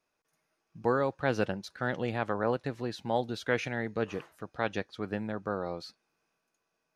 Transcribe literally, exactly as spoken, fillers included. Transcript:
Borough presidents currently have a relatively small discretionary budget for projects within their boroughs.